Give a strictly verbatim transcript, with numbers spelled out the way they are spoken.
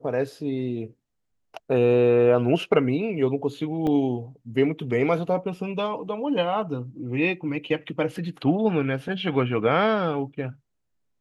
Parece é, anúncio pra mim, eu não consigo ver muito bem, mas eu tava pensando em dar, dar uma olhada, ver como é que é, porque parece ser de turno, né? Você já chegou a jogar? O que é?